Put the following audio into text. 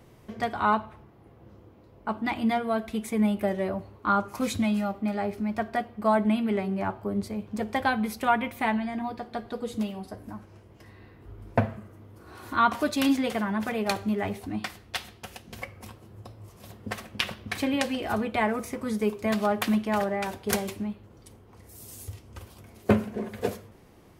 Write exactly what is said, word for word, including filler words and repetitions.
जब तक आप अपना इनर वर्क ठीक से नहीं कर रहे हो, आप खुश नहीं हो अपने लाइफ में, तब तक गॉड नहीं मिलेंगे आपको इनसे। जब तक आप डिस्टॉर्टेड फेमिनिन हो तब तक तो कुछ नहीं हो सकता। आपको चेंज लेकर आना पड़ेगा अपनी लाइफ में। चलिए अभी अभी टैरोट से कुछ देखते हैं वर्क में क्या हो रहा है आपकी लाइफ में।